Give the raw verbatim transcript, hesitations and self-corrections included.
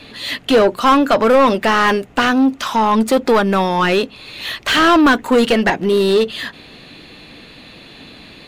เกี่ยวข้องกับเรื่องของการตั้งท้องเจ้าตัวน้อยถ้ามาคุยกันแบบนี้